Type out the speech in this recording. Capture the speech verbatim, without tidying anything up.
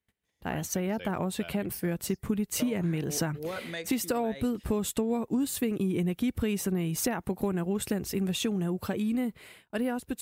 Der er sager, der også kan føre til politianmeldelser. Sidste år bød på store udsving i energipriserne, især på grund af Ruslands invasion af Ukraine, og det har også betydet